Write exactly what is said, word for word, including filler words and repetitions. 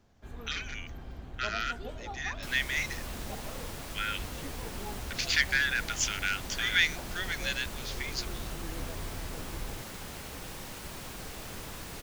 They did, and they made it. Well, have to check that episode out too. Proving, proving that it was feasible.